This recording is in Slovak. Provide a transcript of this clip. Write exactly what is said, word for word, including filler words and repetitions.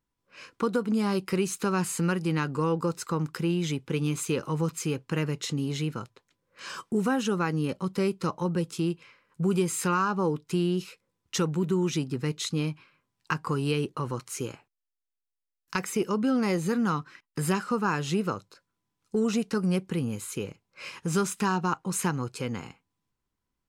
Podobne aj Kristova smrť na Golgotskom kríži prinesie ovocie pre večný život. Uvažovanie o tejto obeti bude slávou tých, čo budú žiť večne ako jej ovocie. Ak si obilné zrno zachová život, úžitok neprinesie, zostáva osamotené.